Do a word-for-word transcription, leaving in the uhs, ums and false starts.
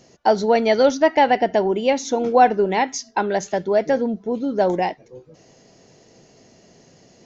Els guanyadors de cada categoria són guardonats amb l'estatueta d'un Poodle daurat.